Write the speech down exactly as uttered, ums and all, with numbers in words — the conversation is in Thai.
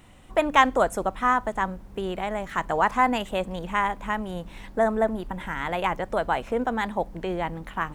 เป็นการตรวจสุขภาพประจำปีได้เลยค่ะแต่ว่าถ้าในเคสนี้ถ้าถ้ามีเริ่มเริ่มมีปัญหาอะไรอาจจะตรวจบ่อยขึ้นประมาณหกเดือนครั้ง